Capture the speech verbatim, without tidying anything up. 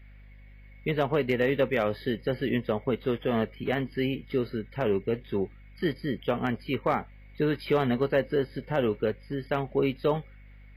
原转会连来遇到表示，这是原转会最重要的提案之一，就是太鲁阁组自治专案计划，就是期望能够在这次太鲁阁咨商会议中